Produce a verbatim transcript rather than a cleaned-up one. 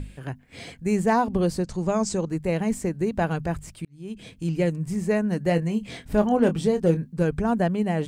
Des arbres se trouvant sur des terrains cédés par un particulier il y a une dizaine d'années feront l'objet d'un, d'un plan d'aménagement